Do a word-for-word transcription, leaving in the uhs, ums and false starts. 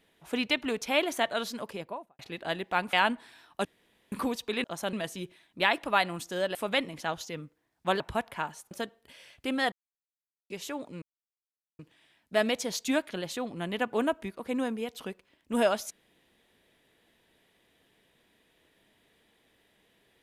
Fordi det blev talesat, og der er sådan, okay, jeg går faktisk lidt, og er lidt bange for æren, og kunne spille ind, og sådan med at sige, jeg er ikke på vej nogen steder, eller forventningsafstemme, hvor er podcast. Så det med, at relationen, være med til at styrke relationen, og netop underbygge, okay, nu er jeg mere tryg, nu har jeg også